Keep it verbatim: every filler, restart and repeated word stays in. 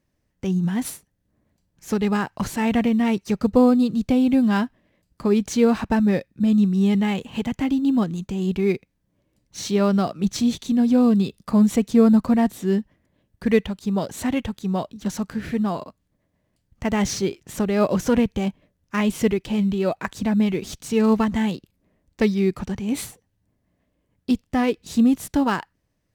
っています。それは抑えられない欲望に似ているが、小一を阻む目に見えない隔たりにも似ている。潮の満ち引きのように痕跡を残らず、来る時も去る時も予測不能。ただし、それを恐れて愛する権利を諦める必要はないということです。一体秘密とは